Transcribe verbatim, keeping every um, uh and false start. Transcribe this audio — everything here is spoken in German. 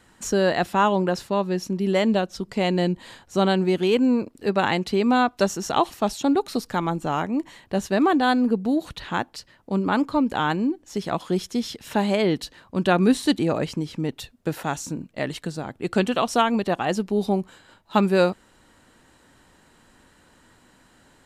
Erfahrung, das Vorwissen, die Länder zu kennen, sondern wir reden über ein Thema, das ist auch fast schon Luxus, kann man sagen, dass wenn man dann gebucht hat und man kommt an, sich auch richtig verhält. Und da müsstet ihr euch nicht mit befassen, ehrlich gesagt. Ihr könntet auch sagen, mit der Reisebuchung haben wir